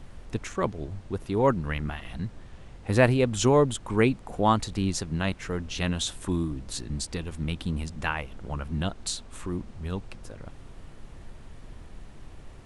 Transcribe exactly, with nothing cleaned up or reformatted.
The trouble with the ordinary man is that he absorbs great quantities of nitrogenous foods instead of making his diet one of nuts, fruit, milk, et cetera.